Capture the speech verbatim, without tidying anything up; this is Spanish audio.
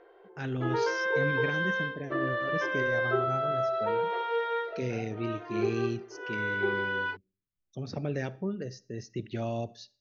a los em- grandes emprendedores que abandonaron la escuela, que Bill Gates, que, ¿cómo se llama el de Apple? Este, Steve Jobs,